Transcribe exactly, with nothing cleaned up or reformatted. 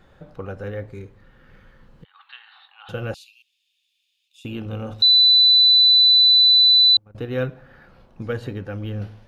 por la tarea que ustedes nos han siguiéndonos material. Me parece que también